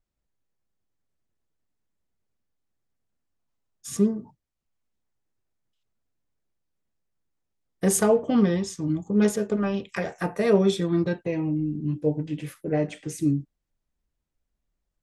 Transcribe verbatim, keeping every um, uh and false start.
Sim, é só o começo. No começo eu também, a- até hoje eu ainda tenho um, um pouco de dificuldade, tipo assim,